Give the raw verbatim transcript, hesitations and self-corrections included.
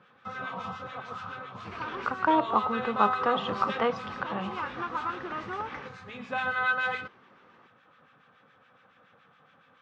Какая погода в Акташе, Алтайский край?